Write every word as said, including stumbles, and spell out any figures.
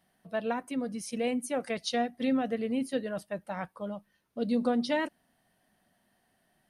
Per l'attimo di silenzio che c'è prima dell'inizio di uno spettacolo o di un concerto.